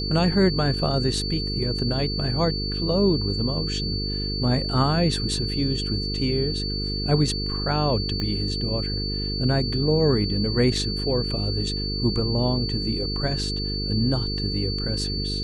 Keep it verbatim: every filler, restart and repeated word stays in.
When I heard my father speak the other night, my heart glowed with emotion. My eyes were suffused with tears. I was proud to be his daughter, and I gloried in a race of forefathers who belonged to the oppressed and not to the oppressors.